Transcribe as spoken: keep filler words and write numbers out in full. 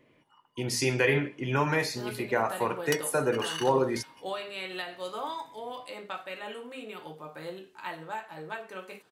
In Sindarin il nome significa fortezza dello suolo di o en el algodón o en papel aluminio o papel albal, albal creo que